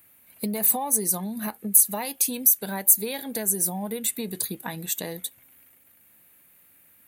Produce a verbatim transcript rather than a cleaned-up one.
In der Vorsaison hatten zwei Teams bereits während der Saison den Spielbetrieb eingestellt.